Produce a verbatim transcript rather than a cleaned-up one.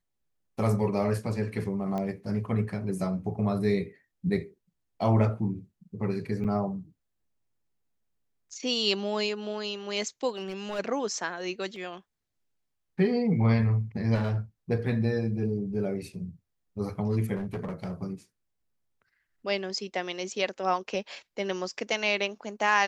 transbordador espacial, que fue una nave tan icónica, les da un poco más de, de aura cool. Me parece que es una... Sí, muy, muy, muy Sputnik, muy rusa, digo yo. Sí, bueno, esa- depende de, de- de la visión. Lo sacamos diferente para cada país. Bueno, sí, también es cierto, aunque tenemos que tener en cuenta